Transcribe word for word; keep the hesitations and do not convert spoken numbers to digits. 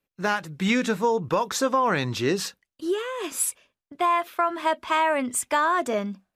That beautiful box of oranges? Yes, they're from her parents' garden.